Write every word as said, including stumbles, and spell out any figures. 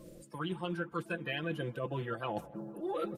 three hundred percent damage and double your health. What?